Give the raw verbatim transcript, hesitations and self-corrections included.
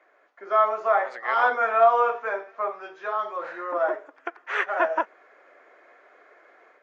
Because I was like, was I'm one. an elephant from the jungle. And you were like, hey.